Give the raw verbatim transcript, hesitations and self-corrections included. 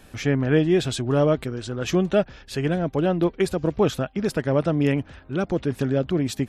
José Melelles aseguraba que desde la Xunta seguirán apoyando esta propuesta y destacaba también la potencialidad turística